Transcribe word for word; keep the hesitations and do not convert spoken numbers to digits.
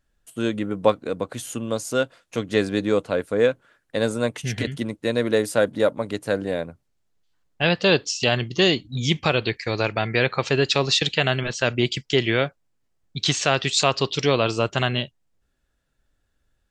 gibi bak bakış sunması çok cezbediyor o tayfayı. En azından Hı küçük hı. etkinliklerine bile ev sahipliği yapmak yeterli yani. Evet, evet, yani bir de iyi para döküyorlar. Ben bir ara kafede çalışırken hani mesela bir ekip geliyor. iki saat üç saat oturuyorlar zaten, hani